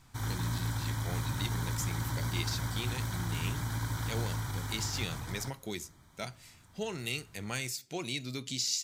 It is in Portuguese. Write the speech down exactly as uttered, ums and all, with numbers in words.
de, de ponto bíblico, né, que significa este aqui, né? E nem é o ano. Então, este ano, mesma coisa, tá? Ronen é mais polido do que